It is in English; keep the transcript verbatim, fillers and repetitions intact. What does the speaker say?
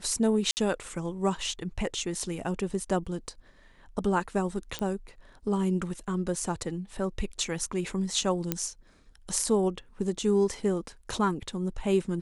of snowy shirt frill rushed impetuously out of his doublet. A black velvet cloak, lined with amber satin, fell picturesquely from his shoulders. A sword with a jewelled hilt clanked on the pavement